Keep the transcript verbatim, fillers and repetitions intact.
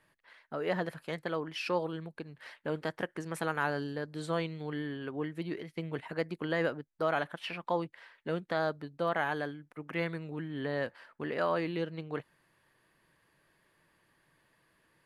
او ايه هدفك؟ يعني انت لو للشغل ممكن، لو انت هتركز مثلا على الديزاين وال... والفيديو اديتنج والحاجات دي كلها، يبقى بتدور على كارت شاشة قوي. لو انت بتدور على البروجرامينج وال والاي اي ليرنينج